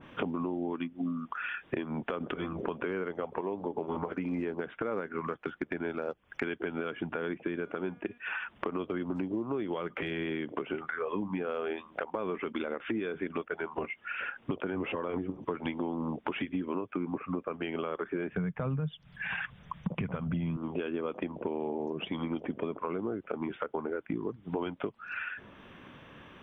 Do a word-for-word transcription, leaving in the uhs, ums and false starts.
No hubo ningún, en, tanto en Pontevedra, en Campolongo, como en Marín y en Estrada, que son las tres que tiene la que depende de la Xunta de Galicia directamente, pues no tuvimos ninguno, igual que pues en Ribadumia, en Cambados o en Vilagarcía, es decir, no tenemos no tenemos ahora mismo pues ningún positivo, ¿no? Tuvimos uno también en la residencia de Caldas, que también ya lleva tiempo sin ningún tipo de problema, y también está con negativo. En el momento